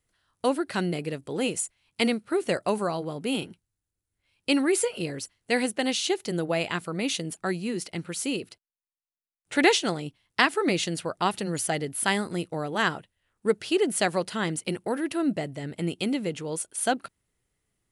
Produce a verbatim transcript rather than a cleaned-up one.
overcome negative beliefs, and improve their overall well-being. In recent years, there has been a shift in the way affirmations are used and perceived. Traditionally, affirmations were often recited silently or aloud, repeated several times in order to embed them in the individual's subconscious.